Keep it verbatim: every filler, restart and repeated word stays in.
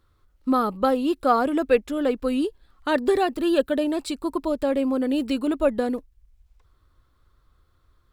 మా అబ్బాయి కారులో పెట్రోల్ అయిపోయి, అర్ధరాత్రి ఎక్కడైనా చిక్కుకుపోతాడేమోనని దిగులు పడ్డాను.